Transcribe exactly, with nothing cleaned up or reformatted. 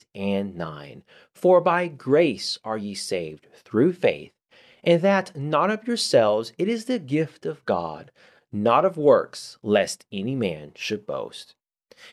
and nine. For by grace are ye saved through faith, and that not of yourselves, it is the gift of God, not of works, lest any man should boast.